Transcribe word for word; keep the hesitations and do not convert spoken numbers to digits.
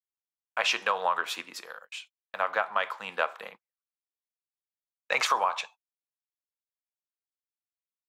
I should no longer see these errors. And I've got my cleaned up name. Thanks for watching.